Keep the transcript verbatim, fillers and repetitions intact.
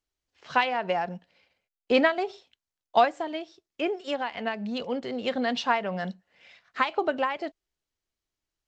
freier werden. Innerlich, äußerlich, in ihrer Energie und in ihren Entscheidungen. Heiko begleitet